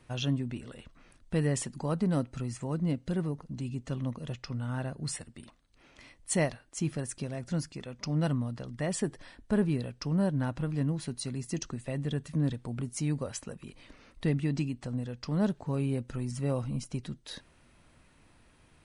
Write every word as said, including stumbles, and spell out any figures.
važan jubilej. pedeset godina od proizvodnje prvog digitalnog računara u Srbiji. C E R, cifarski elektronski računar model deset, prvi je računar napravljen u Socijalističkoj federativnoj republici Jugoslaviji. To je bio digitalni računar koji je proizveo Institut